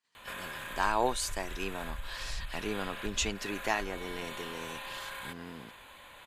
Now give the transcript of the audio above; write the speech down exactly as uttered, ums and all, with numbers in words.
Ehm, da Aosta arrivano arrivano qui in centro Italia delle delle, mhmm